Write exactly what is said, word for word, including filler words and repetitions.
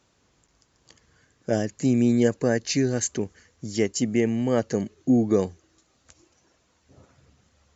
а ты меня почасту я тебе матом угол